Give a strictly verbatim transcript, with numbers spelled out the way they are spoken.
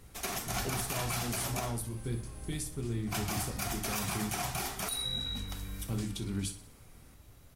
All stars and all smiles, but best believe there'll be something to get down to. I leave it to the rest.